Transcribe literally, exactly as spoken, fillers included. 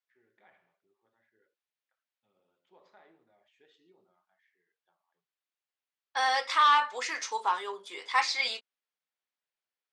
是干什么？比如说它是呃做菜用的、学习用的，还是干嘛用的？呃，它不是厨房用具，它是一